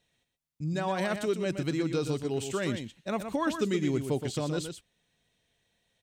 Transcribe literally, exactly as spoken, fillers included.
Now, I have to admit, the video does look a little strange. And of course the media would focus on this.